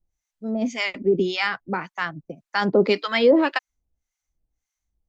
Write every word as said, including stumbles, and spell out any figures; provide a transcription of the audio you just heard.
me serviría bastante. Tanto que tú me ayudes acá